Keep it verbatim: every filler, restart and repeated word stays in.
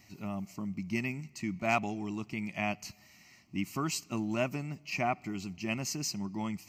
Um, from beginning to Babel, we're looking at the first eleven chapters of Genesis, and we're going